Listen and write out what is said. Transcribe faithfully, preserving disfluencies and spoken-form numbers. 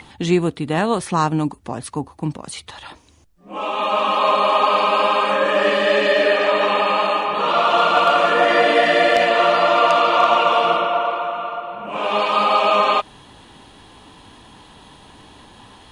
Život i delo slavnog poljskog kompozitora.